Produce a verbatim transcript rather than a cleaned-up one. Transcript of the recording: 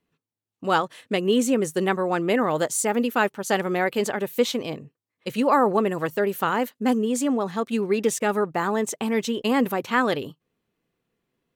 Well, magnesium is the number one mineral that seventy-five percent of Americans are deficient in. If you are a woman over thirty-five, magnesium will help you rediscover balance, energy, and vitality.